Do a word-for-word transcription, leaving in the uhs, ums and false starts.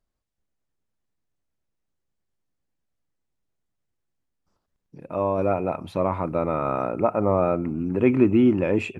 اه لا لا بصراحة ده انا، لا انا الرجل دي العشق